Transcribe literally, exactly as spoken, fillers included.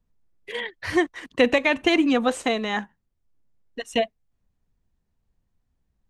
Tem até carteirinha você, né? Você-